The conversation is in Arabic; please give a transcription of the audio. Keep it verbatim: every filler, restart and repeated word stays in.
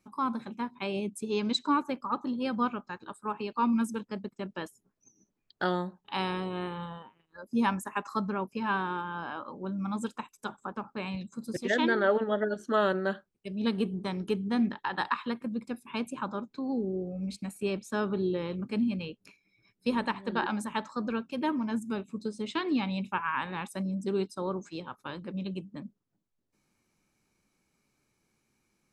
قاعة دخلتها في حياتي، هي مش قاعة زي القاعات اللي هي بره بتاعت الأفراح، هي قاعة مناسبة لكتب كتاب بس. اه آه فيها مساحات خضراء وفيها والمناظر تحت تحفة تحفة، يعني الفوتو بجد سيشن انا اول مرة اسمع عنها. جميلة جدا جدا. ده, ده أحلى كتب كتاب في حياتي حضرته ومش ناسياه بسبب ال- المكان هناك. فيها تحت بقى مم. مساحات خضراء كده مناسبة للفوتو سيشن، يعني ينفع العرسان ينزلوا يتصوروا فيها، فجميلة جدا.